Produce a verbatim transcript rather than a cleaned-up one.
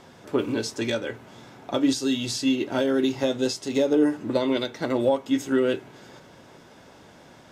putting this together. Obviously you see I already have this together, but I'm going to kind of walk you through it